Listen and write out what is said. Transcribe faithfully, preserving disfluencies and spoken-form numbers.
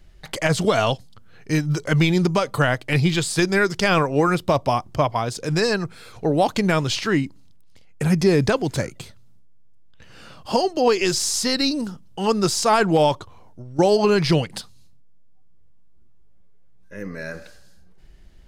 as well, in the, meaning the butt crack, and he's just sitting there at the counter ordering his Popeyes, and then we're walking down the street, and I did a double take. Homeboy is sitting on the sidewalk rolling a joint. Hey, man.